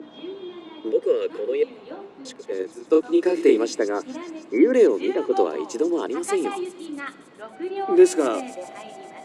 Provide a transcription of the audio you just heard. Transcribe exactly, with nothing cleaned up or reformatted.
僕はこの家らしくてずっと気にかけていましたが、幽霊を見たことは一度もありませんよ。ですが